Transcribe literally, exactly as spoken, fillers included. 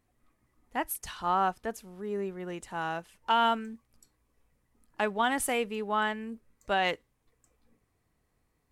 That's tough. That's really, really tough. Um, I want to say V one, but